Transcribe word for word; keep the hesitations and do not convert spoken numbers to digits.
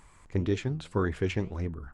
Conditions for efficient labor.